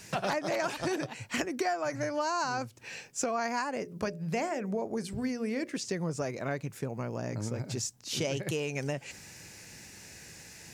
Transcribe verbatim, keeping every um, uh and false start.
and, they, and again, like they laughed. So I had it. But then what was really interesting was like, and I could feel my legs like just shaking. And then